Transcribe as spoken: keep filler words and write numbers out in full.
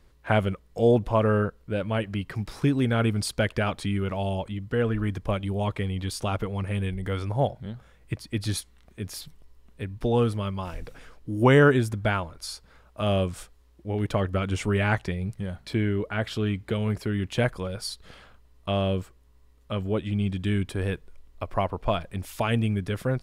have an old putter that might be completely not even spec'd out to you at all. You barely read the putt. You walk in, you just slap it one-handed, and it goes in the hole. Yeah. It's it just it's it blows my mind. Where is the balance of what we talked about, just reacting yeah. to actually going through your checklist of of what you need to do to hit a proper putt and finding the difference?